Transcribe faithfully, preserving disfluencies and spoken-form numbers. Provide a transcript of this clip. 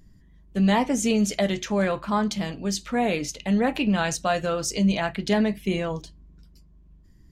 The magazine's editorial content was praised and recognized by those in the academic field.